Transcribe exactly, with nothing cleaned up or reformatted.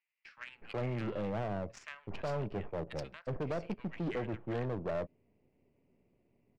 train the A I to sound just like that. And so that's what you see over here in the web.